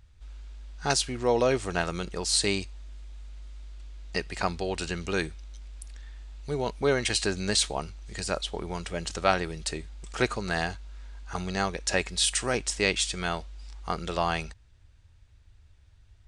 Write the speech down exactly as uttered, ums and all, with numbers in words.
As we roll over an element, you'll see it become bordered in blue. We want, we're interested in this one because that's what we want to enter the value into. Click on there and we now get taken straight to the H T M L underlying